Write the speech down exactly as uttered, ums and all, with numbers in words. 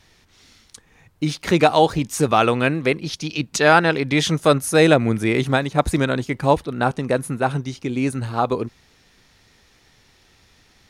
Ich kriege auch Hitzewallungen, wenn ich die Eternal Edition von Sailor Moon sehe. Ich meine, ich habe sie mir noch nicht gekauft und nach den ganzen Sachen, die ich gelesen habe und